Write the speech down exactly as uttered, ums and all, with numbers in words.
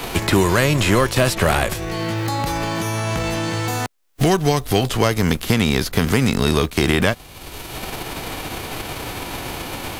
to arrange your test drive. Boardwalk Volkswagen McKinney is conveniently located at